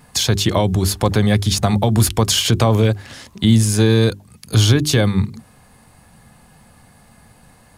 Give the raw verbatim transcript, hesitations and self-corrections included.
trzeci obóz, potem jakiś tam obóz podszczytowy i z życiem